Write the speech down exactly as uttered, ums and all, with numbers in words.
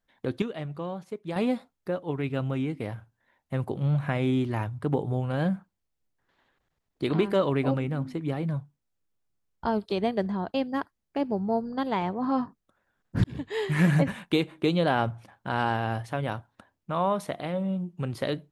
Đợt trước em có xếp giấy á, cái origami á kìa, em cũng hay làm cái bộ môn đó. Chị có biết À, cái ủa, origami đó không, xếp giấy đó không? ờ, chị đang định hỏi em đó, cái bộ môn nó lạ quá ha. Em, kiểu kiểu như là, à, sao nhở, nó sẽ mình sẽ